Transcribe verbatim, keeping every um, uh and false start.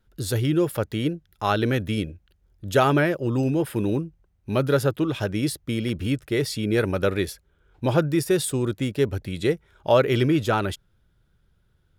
ذہین و فطین عالمِ دین، جامعہ علوم و فنون، مدرسۃ الحدیث پیلی بھیت کے سینئر مدرس، محدثِ سورتی کے بھتیجے اور علمی جانشین